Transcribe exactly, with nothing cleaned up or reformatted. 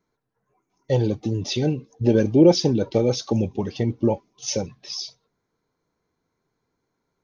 En la tinción de verduras enlatadas como por ejemplo guisantes.